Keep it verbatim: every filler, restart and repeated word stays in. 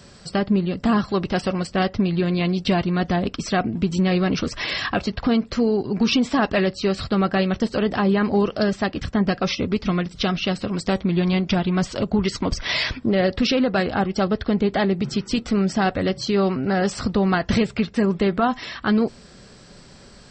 მილიონი დაახლოებით εκατს ორმოცდაათ მილიონიანი ჯარიმა დაეკისრა ბიძინა ივანიშვილს. არ ვიცი თქვენ თუ გუშინ სააპელაციო სხდომა გაიმართა სწორედ აი ამ ორ საკითხთან დაკავშირებით, რომელიც ჯამში εκατს ორმოცდაათ მილიონიან ჯარიმას გულისხმობს. თუ შეიძლება არ ვიცი ალბათ თქვენ დეტალებიც იცით სააპელაციო სხდომა დღეს გრძელდება, ანუ